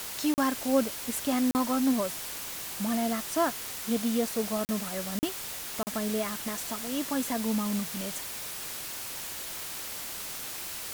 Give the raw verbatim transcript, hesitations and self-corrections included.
QR code scan नगर्नुहोस्। मलाई लाग्छ यदि यसो गर्नुभयो भने तपाईँले आफ्ना सबै पैसा गुमाउनुहुनेछ।